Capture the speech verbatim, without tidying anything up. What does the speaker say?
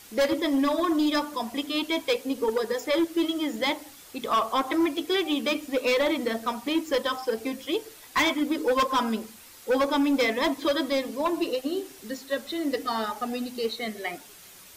there is a no need of complicated technique over the self-healing is that it automatically detects the error in the complete set of circuitry and it will be overcoming overcoming the error so that there won't be any disruption in the communication line.